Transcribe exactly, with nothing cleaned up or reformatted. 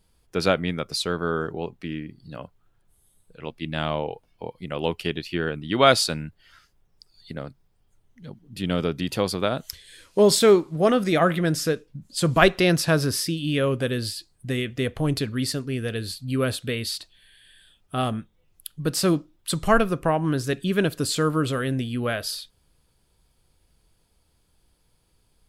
does that mean that the server will be, you know, it'll be now, you know, located here in the U S and, you know, do you know the details of that? Well, so one of the arguments that, so ByteDance has a C E O that is, they they appointed recently that is U S based. Um, but so, so part of the problem is that even if the servers are in the U S,